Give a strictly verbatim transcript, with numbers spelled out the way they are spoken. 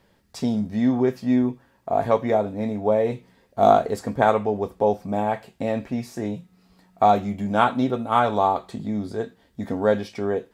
TeamView with you, uh, help you out in any way. Uh, it's compatible with both Mac and P C. Uh, you do not need an iLok to use it. You can register it